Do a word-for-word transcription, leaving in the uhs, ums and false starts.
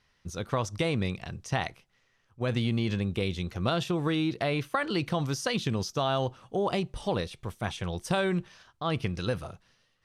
across gaming and tech. Whether you need an engaging commercial read, a friendly conversational style, or a polished professional tone, I can deliver.